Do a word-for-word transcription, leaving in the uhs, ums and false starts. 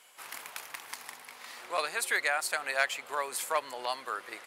Well, the history of Gastown actually grows from the lumber,